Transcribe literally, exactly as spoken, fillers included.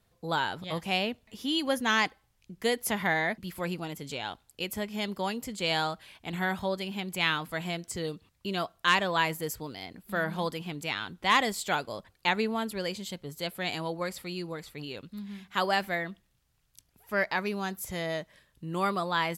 love, yes. okay? He was not good to her before he went into jail. It took him going to jail and her holding him down for him to, you know, idolize this woman for mm-hmm. holding him down. That is struggle. Everyone's relationship is different, and what works for you works for you. Mm-hmm. However, for everyone to normalize